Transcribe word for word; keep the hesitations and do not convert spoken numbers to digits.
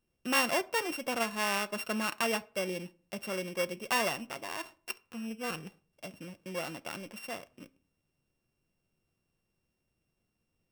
mä en ottanut sitä rahaa, koska mä ajattelin, että se oli niin kuitenkin alentavaa. Aivan. Että me luonnetaan niin se